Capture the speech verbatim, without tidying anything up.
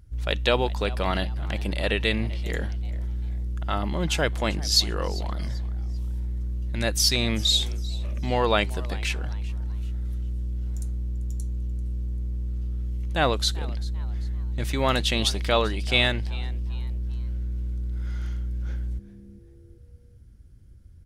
If I double click on it, I can edit in here. Um, I'm going to try zero point zero one. And that seems more like the picture. That looks good. If you want to change the color, you can.